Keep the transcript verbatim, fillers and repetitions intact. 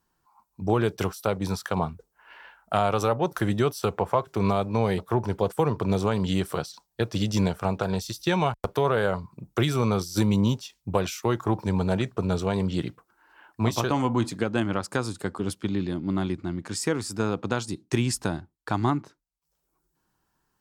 более триста бизнес-команд. А разработка ведется по факту на одной крупной платформе под названием и эф эс. Это единая фронтальная система, которая призвана заменить большой крупный монолит под названием и рип. Мы а сейчас... потом вы будете годами рассказывать, как вы распилили монолит на микросервисы. Да, подожди, триста команд?